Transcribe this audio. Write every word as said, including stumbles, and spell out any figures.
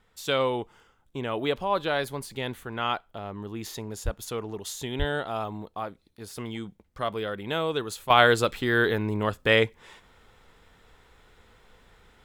So, you know, we apologize once again for not um, releasing this episode a little sooner. Um, I, as some of you probably already know, there was fires up here in the North Bay.